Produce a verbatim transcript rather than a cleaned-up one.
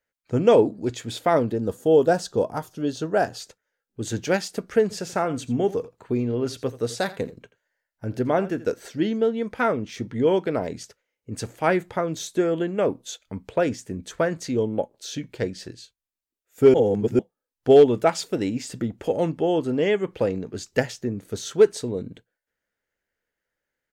The note, which was found in the Ford Escort after his arrest, was addressed to Princess Anne's mother, Queen Elizabeth the Second, and demanded that three million pounds should be organised into five pound sterling notes and placed in twenty unlocked suitcases. Furthermore, Ball had asked for these to be put on board an aeroplane that was destined for Switzerland.